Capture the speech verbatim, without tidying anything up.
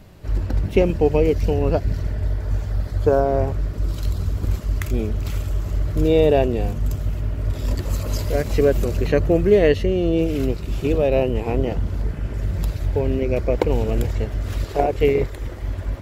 Tiempo payudsungo sa sa hmm, mi araña. Achibato que ya cumplía así y no quisiera araña, araña. Con el patrón, van a ser.